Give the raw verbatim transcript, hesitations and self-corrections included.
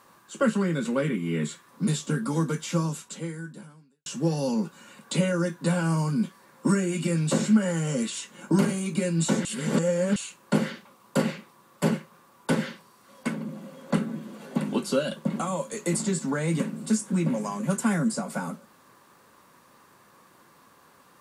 especially in his later years. Mister Gorbachev, tear down this wall. Tear it down. Reagan smash. Reagan smash. What's that? Oh, it's just Reagan. Just leave him alone. He'll tire himself out.